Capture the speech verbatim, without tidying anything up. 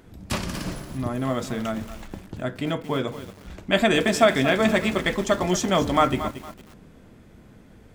No, ahí no me va a salir nadie. Y aquí no puedo. Mira, gente, yo pensaba que venía algo desde aquí porque he escuchado como un semiautomático.